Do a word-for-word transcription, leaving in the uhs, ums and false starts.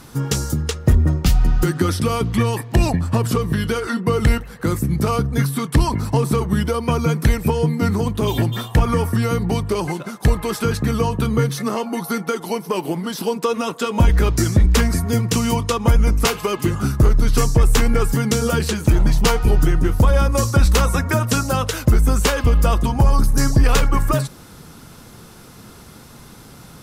Digga, Schlagloch, boom, hab schon wieder überlebt. Ganzen Tag nichts zu tun, außer wieder mal ein Drehen vor um den Hund herum. Fall auf wie ein Butterhund, Grund durch schlecht gelaunte Menschen. Hamburg sind der Grund, warum ich runter nach Jamaika bin. In Kingston im Toyota meine Zeit verbringen. Könnte schon passieren, dass wir ne Leiche sehen, nicht mein Problem. Wir feiern auf der Straße ganze Nacht, bis es hell wird. Nacht und morgens nehmen die halbe Flasche.